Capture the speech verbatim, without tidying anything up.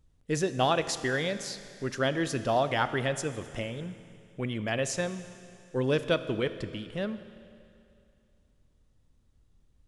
Is it not experience which renders a dog apprehensive of pain when you menace him or lift up the whip to beat him?